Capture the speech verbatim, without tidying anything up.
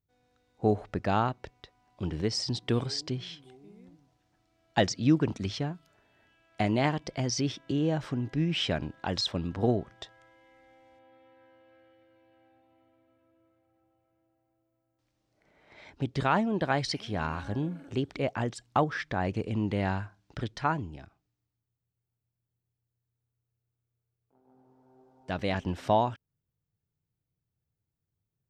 Hochbegabt und wissensdurstig. Als Jugendlicher ernährt er sich eher von Büchern als von Brot. Mit dreiunddreißig Jahren lebt er als Aussteiger in der Bretagne. Da werden Forscher